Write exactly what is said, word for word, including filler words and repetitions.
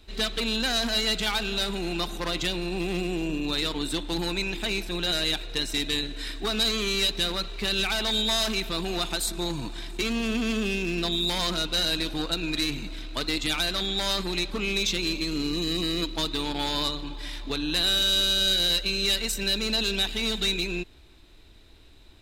اتق الله يجعل له مخرجا ويرزقه من حيث لا يحتسب ومن يتوكل على الله فهو حسبه إن الله بالغ أمره قد جعل الله لكل شيء قدرا واللائي يئسن من المحيض من